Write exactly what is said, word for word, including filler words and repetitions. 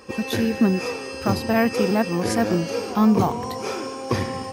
Achievement Prosperity Level seven unlocked.